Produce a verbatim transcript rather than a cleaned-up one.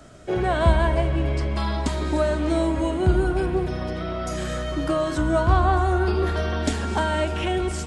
Night, when the world goes wrong, I can